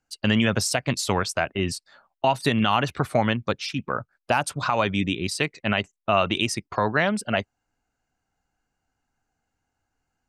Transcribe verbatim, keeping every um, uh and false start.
And then you have a second source that is often not as performant, but cheaper. That's how I view the A S I C and I uh, the A S I C programs. And I